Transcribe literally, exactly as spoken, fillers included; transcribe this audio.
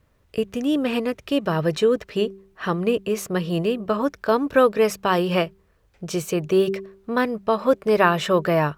इतनी मेहनत के बावजूद भी हमने इस महीने बहुत कम प्रोग्रेस पाई है जिसे देख मन बहुत निराश हो गया।